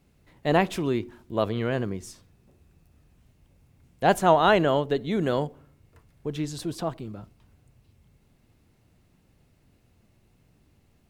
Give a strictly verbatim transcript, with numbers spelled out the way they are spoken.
and actually loving your enemies. That's how I know that you know what Jesus was talking about.